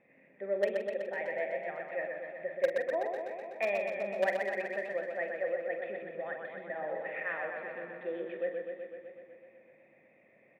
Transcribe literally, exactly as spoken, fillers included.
the relationship side of it and not just the physical. And from what your research looks like, it looks like kids want to know how to engage with